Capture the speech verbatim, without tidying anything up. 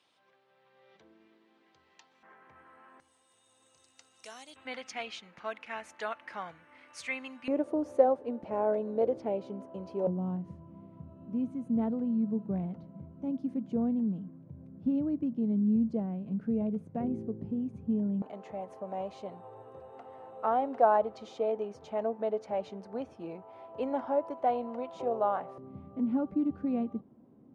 guided meditation podcast dot com, streaming beautiful self-empowering meditations into your life. This is Natalie Ubel Grant. Thank you for joining me. Here we begin a new day and create a space for peace, healing and transformation. I am guided to share these channeled meditations with you in the hope that they enrich your life and help you to create the